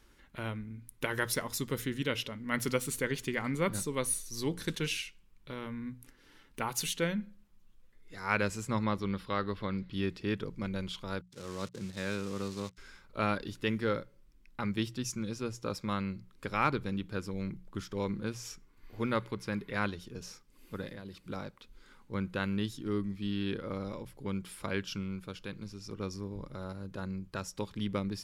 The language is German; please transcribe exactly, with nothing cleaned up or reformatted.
ähm, da gab es ja auch super viel Widerstand. Meinst du, das ist der richtige Ansatz, ja. sowas so kritisch ähm, darzustellen? Ja, das ist nochmal so eine Frage von Pietät, ob man dann schreibt, uh, Rot in Hell oder so. Äh, ich denke, am wichtigsten ist es, dass man, gerade wenn die Person gestorben ist, hundert Prozent ehrlich ist oder ehrlich bleibt und dann nicht irgendwie äh, aufgrund falschen Verständnisses oder so äh, dann das doch lieber ein bisschen